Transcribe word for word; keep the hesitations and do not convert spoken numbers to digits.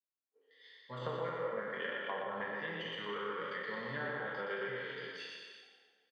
მოსახლეობა მეტია ალბანეთი, ჩრდილოეთი მაკედონია, ყატარები, ინდოეთი.